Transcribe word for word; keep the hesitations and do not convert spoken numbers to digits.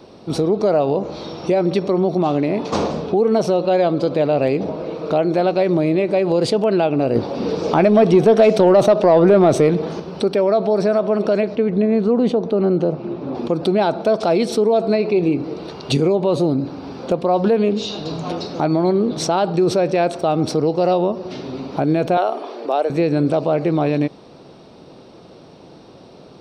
सुरू करावं ही आमची प्रमुख मागणी आहे. पूर्ण सहकार्य आमचं त्याला राहील, कारण त्याला काही महिने काही वर्ष पण लागणार आहेत. आणि मग जिथं काही थोडासा प्रॉब्लेम असेल तो तेवढा पोर्शन आपण कनेक्टिव्हिटीने जोडू शकतो नंतर. पण तुम्ही आत्ता काहीच सुरुवात नाही केली झिरोपासून तर प्रॉब्लेम येईल. आणि म्हणून सात दिवसाच्या आत काम सुरू करावं, अन्यथा भारतीय जनता पार्टी माझ्या